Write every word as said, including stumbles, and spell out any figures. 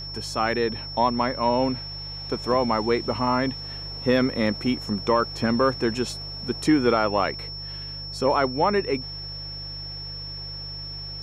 decided on my own to throw my weight behind him and Pete from Dark Timber. They're just the two that I like. So I wanted a